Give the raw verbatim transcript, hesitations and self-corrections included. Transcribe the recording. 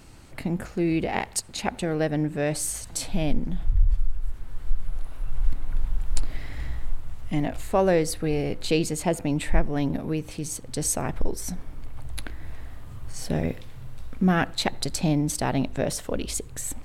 Conclude at chapter eleven, verse ten. And it follows where Jesus has been travelling with his disciples. So Mark chapter ten, starting at verse forty-six.